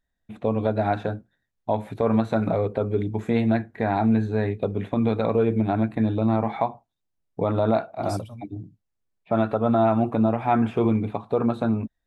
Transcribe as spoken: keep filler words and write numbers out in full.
فطار غدا عشاء، او فطار مثلا، او طب البوفيه هناك عامل ازاي؟ طب الفندق ده قريب من الاماكن اللي انا هروحها ولا لا؟ آه، مثلا فانا طب انا ممكن اروح اعمل شوبنج، فاختار مثلا